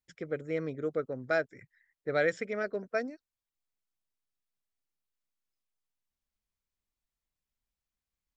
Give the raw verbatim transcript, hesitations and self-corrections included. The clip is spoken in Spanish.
que perdí en mi grupo de combate. ¿Te parece que me acompañas?